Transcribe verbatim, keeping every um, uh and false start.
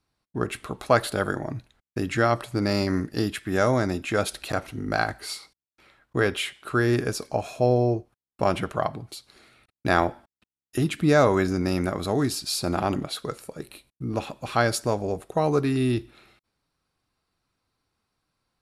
which perplexed everyone. They dropped the name H B O and they just kept Max, which creates a whole bunch of problems. Now, H B O is the name that was always synonymous with like the highest level of quality,